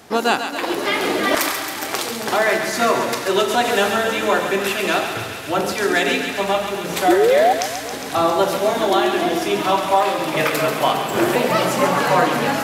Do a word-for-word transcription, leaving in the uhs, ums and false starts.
How about that? Alright, so it looks like a number of you are finishing up. Once you're ready, come up to the start here. Uh, let's form a line and we'll see how far we can get to the clock. Let's see how far you get.